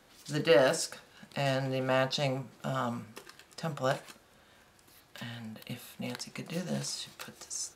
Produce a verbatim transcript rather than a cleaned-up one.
the disc and the matching um, template. And if Nancy could do this, she'd put this